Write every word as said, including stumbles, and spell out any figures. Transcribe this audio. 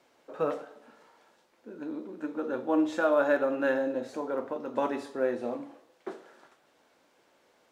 Put, they've got the one shower head on there and they've still got to put the body sprays on.